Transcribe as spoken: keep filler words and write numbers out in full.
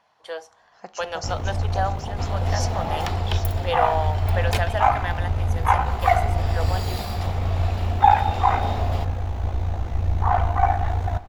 Muchos, pues no, no, no he escuchado muchos podcasts con él, pero, pero sabes algo que me llama la atención, sé por qué haces el promo en YouTube.